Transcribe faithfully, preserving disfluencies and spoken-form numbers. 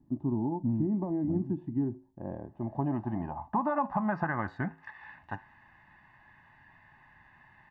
않도록 음. 개인 방역에 힘쓰시길 에, 좀 권유를 드립니다. 또 다른 판매 사례가 있어요?